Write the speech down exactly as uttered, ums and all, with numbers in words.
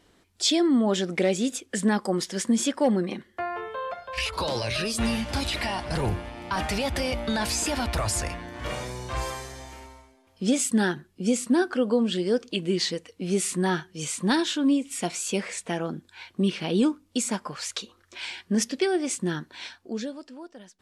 Чем может грозить знакомство с насекомыми? школа жизни точка ру. Ответы на все вопросы. Весна. Весна кругом живет и дышит. Весна, весна шумит со всех сторон. Михаил Исаковский. Наступила весна. Уже вот-вот расп...